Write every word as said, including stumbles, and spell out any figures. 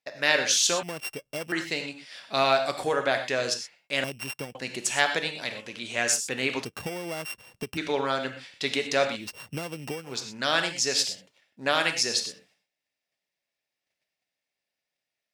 It matters so much to everything uh, a quarterback does, and I just don't think it's happening. I don't think he has been able to coalesce the people around him to get W's. Melvin Gordon was non-existent. Non-existent.